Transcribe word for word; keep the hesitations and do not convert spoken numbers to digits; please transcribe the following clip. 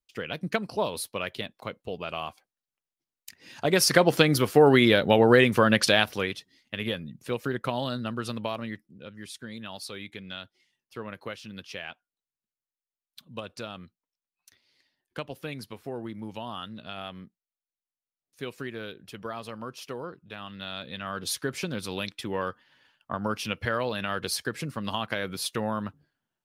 straight. I can come close, but I can't quite pull that off. I guess a couple things before we, uh, while we're waiting for our next athlete. And again, feel free to call in. Numbers on the bottom of your of your screen. Also, you can uh, throw in a question in the chat. But um, a couple things before we move on. Um, feel free to to browse our merch store down uh, in our description. There's a link to our our merch and apparel in our description from the Hawkeye of the Storm